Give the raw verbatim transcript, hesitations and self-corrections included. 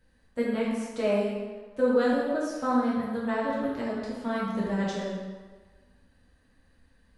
The next day, the weather was fine and the rabbit went out to find the badger.